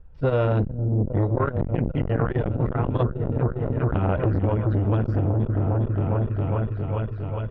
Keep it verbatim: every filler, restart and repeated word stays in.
Uh, your work in the area of trauma uh, is going to